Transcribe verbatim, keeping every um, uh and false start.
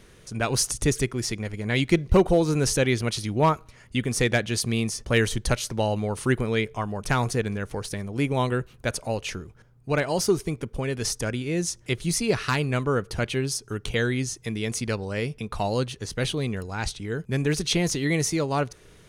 And that was statistically significant. Now, you could poke holes in the study as much as you want. You can say that just means players who touch the ball more frequently are more talented and therefore stay in the league longer. That's all true. What I also think the point of the study is, if you see a high number of touches or carries in the N C double A in college, especially in your last year, then there's a chance that you're going to see a lot of